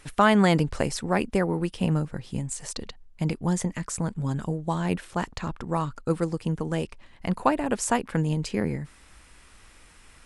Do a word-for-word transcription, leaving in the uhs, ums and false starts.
A fine landing place right there where we came over, he insisted, and it was an excellent one, a wide, flat-topped rock overlooking the lake and quite out of sight from the interior.